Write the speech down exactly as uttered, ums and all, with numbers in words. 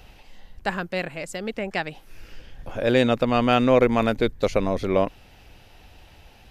tähän perheeseen. Miten kävi? Elina, tämä meidän nuorimmainen tyttö, sanoi silloin